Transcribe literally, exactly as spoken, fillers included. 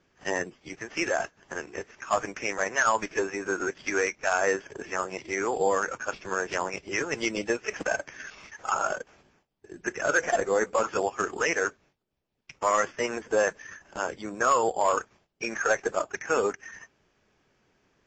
And you can see that. And it's causing pain right now because either the Q A guy is, is yelling at you or a customer is yelling at you, and you need to fix that. Uh, the other category, bugs that will hurt later, are things that uh, you know are incorrect about the code,